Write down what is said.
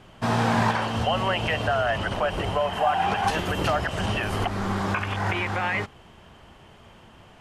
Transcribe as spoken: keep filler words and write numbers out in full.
One Lincoln nine, requesting roadblock to assist with target pursuit. Be advised.